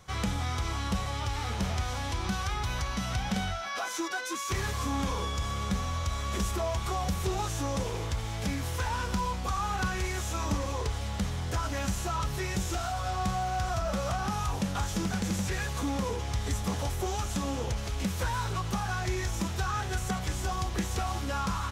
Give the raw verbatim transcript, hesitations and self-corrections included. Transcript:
把输的只辛苦，别手工付出，一分不把它艺术，当年少低手。把输的只辛苦，别手工付出，一分不把它艺术，当年少低手，别手拿。